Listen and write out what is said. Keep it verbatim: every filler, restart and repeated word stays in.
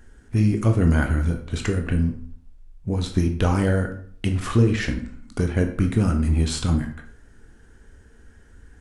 The other matter that disturbed him was the dire inflation that had begun in his stomach.